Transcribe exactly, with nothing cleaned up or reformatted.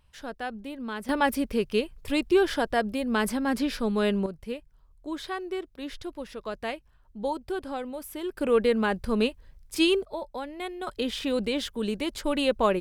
শতাব্দীর মাঝামাঝি থেকে তৃতীয় শতাব্দীর মাঝামাঝি সময়ের মধ্যে কুষাণদের পৃষ্ঠপোষকতায় বৌদ্ধধর্ম সিল্ক রোডের মাধ্যমে চীন ও অন্যান্য এশীয় দেশগুলিতে ছড়িয়ে পড়ে।